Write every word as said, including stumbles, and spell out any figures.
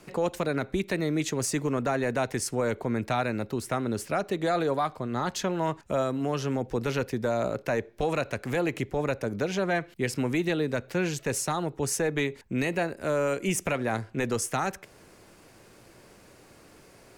Otvorena pitanja i mi ćemo sigurno dalje dati svoje komentare na tu stambenu strategiju, ali ovako načelno e, možemo podržati da taj povratak, veliki povratak države, jer smo vidjeli da tržište samo po sebi ne da e, ispravlja nedostatke.